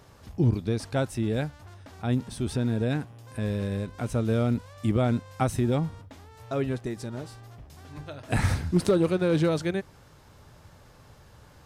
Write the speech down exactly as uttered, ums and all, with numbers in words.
urdezkatzie, hain zuzen ere, eh, atzaldeon Iban Azido. Hau ino ez deitzen, ez? Usta, jo jende gexo azkene.